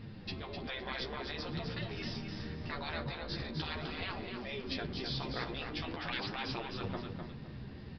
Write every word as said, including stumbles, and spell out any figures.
Eu mudei mais uma vez, eu tô feliz. Que agora eu tenho um escritório realmente aqui só pra mim, onde eu não faço mais a